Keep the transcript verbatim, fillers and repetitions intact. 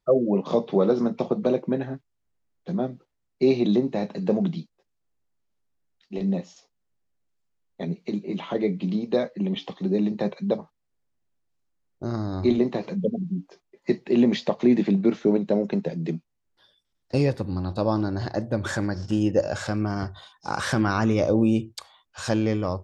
اول خطوه لازم تاخد بالك منها، تمام، ايه اللي انت هتقدمه جديد للناس؟ يعني ايه إيه الحاجه الجديده اللي مش تقليديه اللي انت هتقدمها؟ ايه اه اللي انت هتقدمه جديد؟ ايه اللي مش تقليدي في البرفيوم انت ممكن تقدمه؟ ايوه، طب ما انا طبعا انا هقدم خامة جديدة، خامة خامة عالية قوي، اخلي